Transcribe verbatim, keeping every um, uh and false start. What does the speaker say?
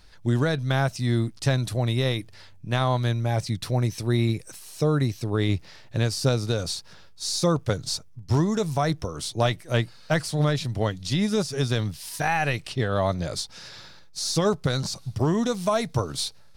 We read Matthew ten twenty-eight. Now I'm in Matthew twenty-three thirty-three, and it says this: serpents, brood of vipers, like, like exclamation point. Jesus is emphatic here on this. Serpents, brood of vipers,